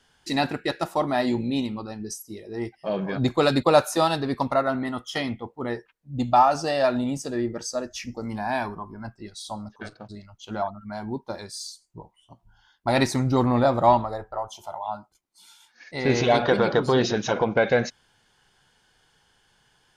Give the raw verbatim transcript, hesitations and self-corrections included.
In altre piattaforme hai un minimo da investire, devi, di, quella, di quell'azione devi comprare almeno cento, oppure di base all'inizio devi versare cinquemila euro. Ovviamente io somme così, certo. così non ce le ho, non le ho mai avute e boh, so. magari se un giorno le avrò, magari però ci farò altro. Sì, E, sì, e anche quindi perché poi così. senza competenze